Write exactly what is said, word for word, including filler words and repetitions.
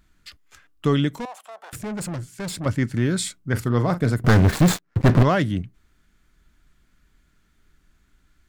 Το υλικό αυτό απευθύνεται σε μαθητές και μαθήτριες δευτεροβάθμιας εκπαίδευσης και προάγει